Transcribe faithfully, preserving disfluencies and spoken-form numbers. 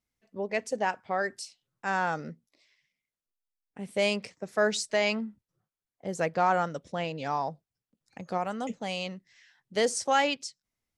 we'll get to that part. Um, I think the first thing is I got on the plane, y'all. I got on the plane. This flight